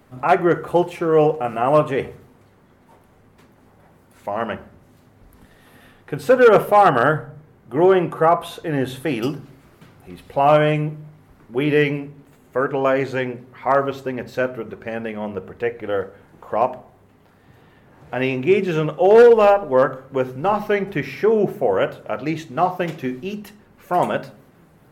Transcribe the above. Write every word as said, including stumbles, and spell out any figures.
agricultural analogy. Farming. Consider a farmer growing crops in his field. He's plowing, weeding, fertilizing, harvesting, et cetera, depending on the particular crop. And he engages in all that work with nothing to show for it, at least nothing to eat from it,